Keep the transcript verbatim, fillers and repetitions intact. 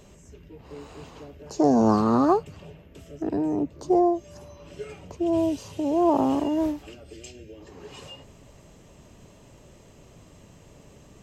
좋아. 응, 저, 저, 좋아.